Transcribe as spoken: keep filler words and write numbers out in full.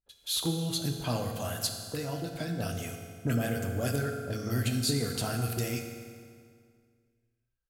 Schools and power plants, they all depend on you, no matter the weather, emergency, or time of day.